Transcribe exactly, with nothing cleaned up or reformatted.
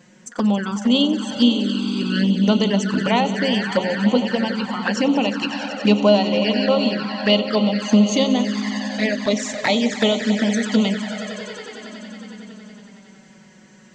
como los links y mmm, dónde las compraste y como un poquito más de información para que yo pueda leerlo y ver cómo funciona. Pero pues ahí espero que entonces tu mente.